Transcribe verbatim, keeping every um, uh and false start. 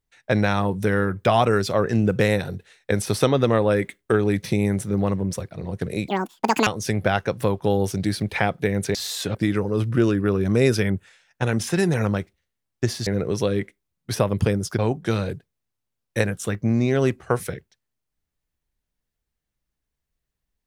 and now their daughters are in the band. And so some of them are like early teens, and then one of them's like, I don't know, like an eight year old, but they'll come out and sing backup vocals and do some tap dancing. So the year old was really, really amazing. And I'm sitting there and I'm like, this is, and it was like, we saw them playing this so good. And it's like nearly perfect.